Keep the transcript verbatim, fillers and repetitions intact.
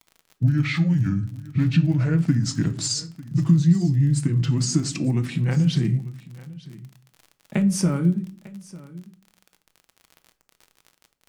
We assure you that you will have these gifts because you will use them to assist all of humanity. And so, and so,